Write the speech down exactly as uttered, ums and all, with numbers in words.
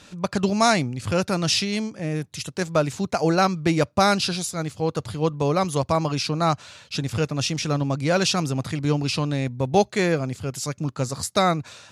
בכדור מים, נבחרת הנשים תשתתף באליפות העולם ביפן, שש עשרה הנבחרות הבחירות בעולם, זו הפעם הראשונה שנבחרת הנשים שלנו מגיעה לשם, זה מתחיל ביום ראשון בבוקר, הנבחרת תשחק מול קזחסטן,